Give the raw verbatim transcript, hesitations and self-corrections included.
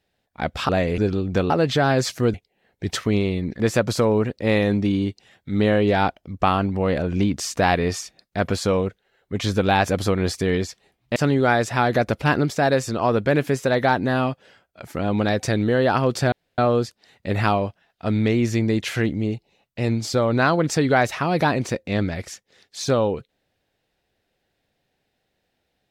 I apologize for between this episode and the Marriott Bonvoy Elite Status episode, which is the last episode in the series. I'm telling you guys how I got the platinum status and all the benefits that I got now from when I attend Marriott hotels and how amazing they treat me. And so now I'm going to tell you guys how I got into Amex. So